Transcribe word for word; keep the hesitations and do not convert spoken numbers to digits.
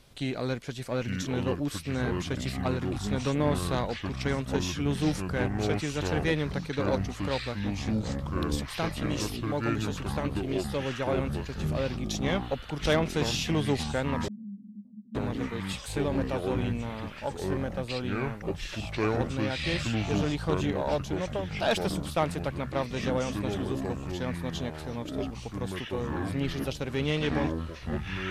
aller, przeciwalergiczne do ustne, przeciwalergiczne do nosa, obkurczające śluzówkę, przeciwzaczerwieniom takie do oczu w kroplach. Substancje, mogą być to substancje miejscowo działające przeciwalergicznie, obkurczające śluzówkę, na to może być ksylometazolina, oksymetazolina, wodne jakieś. Jeżeli chodzi o oczy, no to też te substancje tak naprawdę działające na śluzówkę, obkurczające naczynia krwionośne, żeby po prostu to zmniejszyć zaczerwienienie, bądź